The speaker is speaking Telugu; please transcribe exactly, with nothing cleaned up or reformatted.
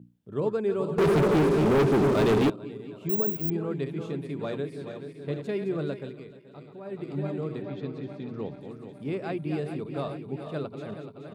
రోగ నిరోధక శక్తి అనేది human immuno deficiency virus HIV వల్ల కలిగే acquired immuno deficiency syndrome AIDS యొక్క ముఖ్య లక్షణం.